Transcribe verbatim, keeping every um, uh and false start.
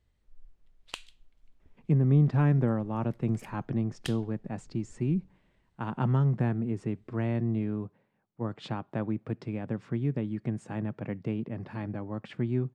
In the meantime, there are a lot of things happening still with S T C. Uh, among them is a brand new workshop that we put together for you that you can sign up at a date and time that works for you.